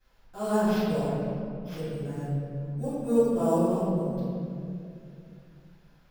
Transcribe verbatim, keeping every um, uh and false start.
ara ṣùgbọ́n ṣèyí náà wọ́n pe ó pa ọlọ́run